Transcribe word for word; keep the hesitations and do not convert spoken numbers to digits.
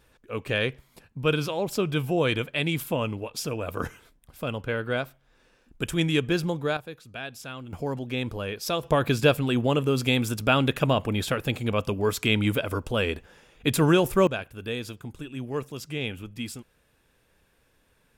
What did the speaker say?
okay, but is also devoid of any fun whatsoever. Final paragraph. Between the abysmal graphics, bad sound, and horrible gameplay, South Park is definitely one of those games that's bound to come up when you start thinking about the worst game you've ever played. It's a real throwback to the days of completely worthless games with decent...